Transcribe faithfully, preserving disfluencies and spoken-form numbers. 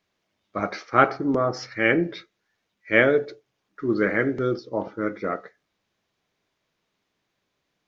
But Fatima's hand held to the handles of her jug.